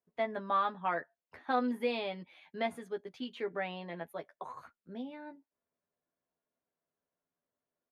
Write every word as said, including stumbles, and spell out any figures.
then the mom heart comes in, messes with the teacher brain, and it's like, "Oh, man."